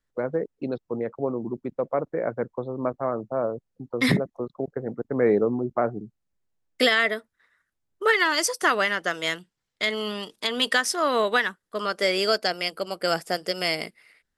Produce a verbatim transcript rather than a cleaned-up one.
clase y nos ponía como en un grupito aparte a hacer cosas más avanzadas. Entonces las cosas como que siempre se me dieron muy fácil. Claro. Bueno, eso está bueno también. En, en mi caso, bueno, como te digo, también como que bastante